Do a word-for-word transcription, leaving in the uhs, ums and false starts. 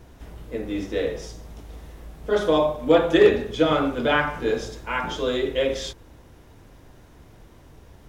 in these days. First of all, what did John the Baptist actually experience?